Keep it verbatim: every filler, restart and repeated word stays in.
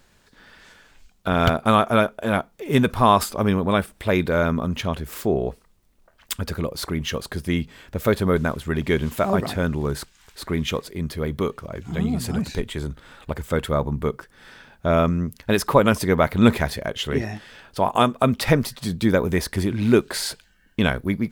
Uh, and I, and I, and I, in the past, I mean, when I've played um, Uncharted four, I took a lot of screenshots because the, the photo mode in that was really good. In fact, oh, right. I turned all those screenshots into a book. Like, you know, oh, you can send nice. up the pictures and like a photo album book. Um, and it's quite nice to go back and look at it, actually. Yeah. So I'm I'm tempted to do that with this because it looks, you know, we, we